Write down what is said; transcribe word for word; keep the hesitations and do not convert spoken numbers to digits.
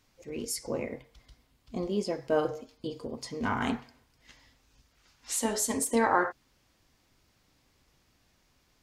three squared. And these are both equal to nine. So since there are